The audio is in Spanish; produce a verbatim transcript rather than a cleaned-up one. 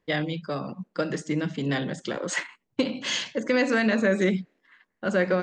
Miami con, con Destino Final mezclados. Es que me suena así. O sea, como